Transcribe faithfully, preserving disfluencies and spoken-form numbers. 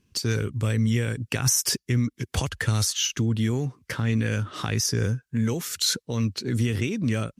bei mir Gast im Podcast-Studio, keine heiße Luft. Und wir reden ja